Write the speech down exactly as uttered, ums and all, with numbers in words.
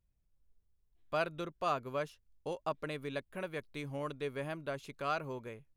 ਪਰ ਦੁਰਭਾਗਵੱਸ਼ ਉਹ ਆਪਣੇ ਵਿਲੱਖਣ ਵਿਅਕਤੀ ਹੋਣ ਦੇ ਵਹਿਮ ਦਾ ਸ਼ਿਕਾਰ ਹੋ ਗਏ.